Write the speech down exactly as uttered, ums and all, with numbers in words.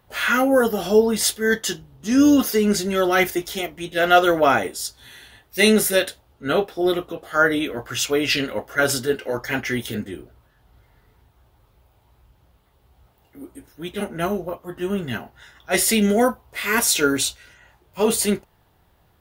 power of the Holy Spirit to do things in your life that can't be done otherwise. Things that no political party or persuasion or president or country can do. We don't know what we're doing now. I see more pastors posting